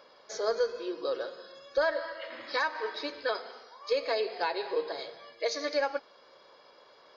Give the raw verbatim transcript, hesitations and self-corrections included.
सहजच बी उगवलं तर ह्या पृथ्वीतनं जे काही कार्य होत आहे त्याच्यासाठी आपण